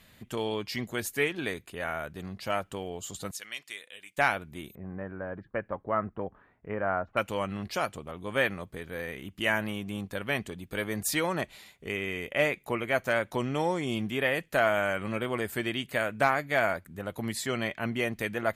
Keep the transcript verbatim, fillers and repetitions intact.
cinque Stelle, che ha denunciato sostanzialmente ritardi nel, rispetto a quanto era stato annunciato dal governo per eh, i piani di intervento e di prevenzione. Eh, è collegata con noi in diretta l'onorevole Federica Daga della Commissione Ambiente della